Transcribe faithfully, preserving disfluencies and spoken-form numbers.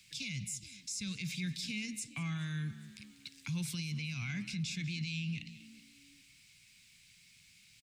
kids. So if your kids are, hopefully they are, contributing